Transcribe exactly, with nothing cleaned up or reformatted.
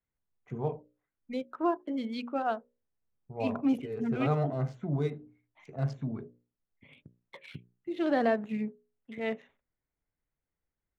tu vois? Mais quoi? J'ai dit quoi? Et Voilà, mais c'est c'est trop c'est vraiment logique, un souhait, c'est un souhait. toujours dans l'abus. Bref.